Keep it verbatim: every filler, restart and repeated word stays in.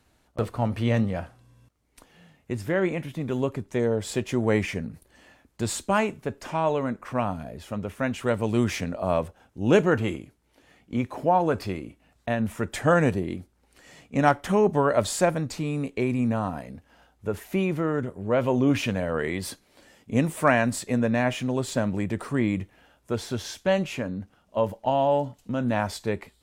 of Compiègne. It's very interesting to look at their situation. Despite the tolerant cries from the French Revolution of liberty, equality, and fraternity, in October of seventeen eighty-nine, the fevered revolutionaries in France in the National Assembly decreed the suspension of all monastic